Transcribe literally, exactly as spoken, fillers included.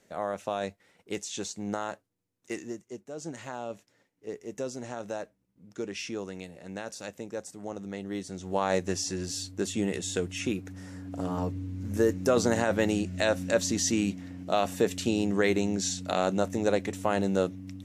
R F I. It's just not. It it, it doesn't have. It, it doesn't have that good a shielding in it, and that's I think that's the, one of the main reasons why this is this unit is so cheap. Uh, that doesn't have any F, FCC uh, fifteen ratings. Uh, nothing that I could find in the